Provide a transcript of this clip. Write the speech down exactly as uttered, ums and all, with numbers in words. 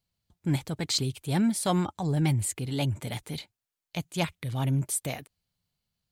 Nettopp et slikt hjem som alle mennesker lengter etter, et hjertevarmt sted.